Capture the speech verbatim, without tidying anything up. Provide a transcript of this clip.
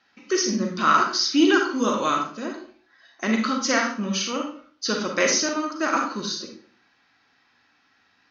gibt es in den Parks vieler Kurorte eine Konzertmuschel zur Verbesserung der Akustik.